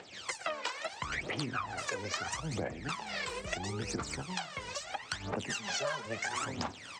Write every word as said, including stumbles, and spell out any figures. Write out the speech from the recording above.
Hina, tem microfoon bij me. Heb je een microfoon? Wat is een zaalmicrofoon?